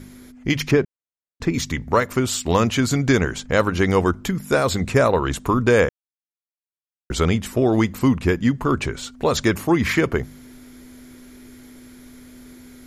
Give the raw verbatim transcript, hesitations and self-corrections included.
Each kit tasty breakfasts, lunches, and dinners, averaging over two thousand calories per day. On each four-week food kit you purchase, plus get free shipping.